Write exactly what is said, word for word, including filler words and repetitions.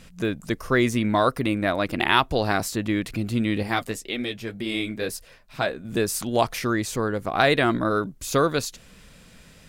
the the crazy marketing that like an Apple has to do to continue to have this image of being this this luxury sort of item or service.